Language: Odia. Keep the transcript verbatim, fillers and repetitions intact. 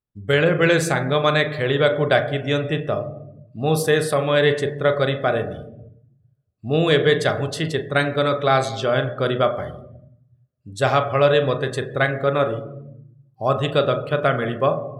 ବେଳେବେଳେ ସାଙ୍ଗମାନେ ଖେଳିବାକୁ ଡାକିଦିଅନ୍ତି ତ, ମୁଁ ସେ ସମୟରେ ଚିତ୍ର କରିପାରେନି । ମୁଁ ଏବେ ଚାହୁଁଛି ଚିତ୍ରାଙ୍କନ କ୍ଲାସ୍ ଜଏନ୍ କରିବା ପାଇଁ, ଯାହାଫଳରେ ମୋତେ ଚିତ୍ରାଙ୍କନରେ ଅଧିକ ଦକ୍ଷତା ମିଳିବ